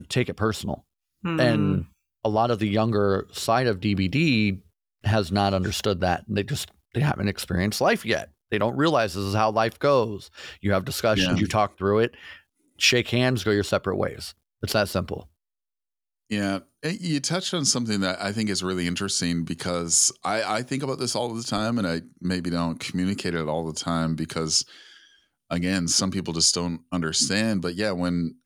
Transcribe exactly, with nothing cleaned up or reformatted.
take it personal. Mm. And a lot of the younger side of D B D has not understood that. They just, they haven't experienced life yet. They don't realize this is how life goes. You have discussions, yeah. you talk through it, shake hands, go your separate ways. It's that simple. Yeah. You touched on something that I think is really interesting because I, I think about this all the time and I maybe don't communicate it all the time because, again, some people just don't understand. But yeah, when